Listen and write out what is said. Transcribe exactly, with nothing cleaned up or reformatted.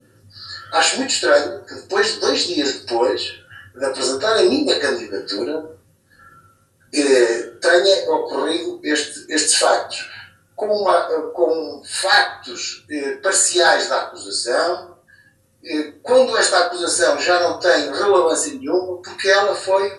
Acho muito estranho que depois, dois dias depois de apresentar a minha candidatura, eh, tenha ocorrido este, estes factos. Com, uma, com factos eh, parciais da acusação, eh, quando esta acusação já não tem relevância nenhuma, porque ela foi